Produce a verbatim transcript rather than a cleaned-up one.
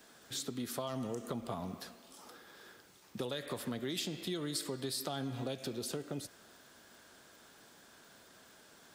is to be far more compound. The lack of migration theories for this time led to the circumstance